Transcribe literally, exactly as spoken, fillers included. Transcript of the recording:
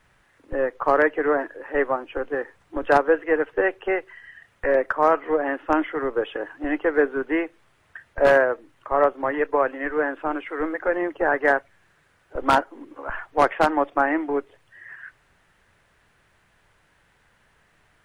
کاری که رو حیوان شده مجوز گرفته که کار رو انسان شروع بشه. یعنی که به زودی کارآزمایی بالینی رو انسان شروع میکنیم که اگر واکسن مطمئن بود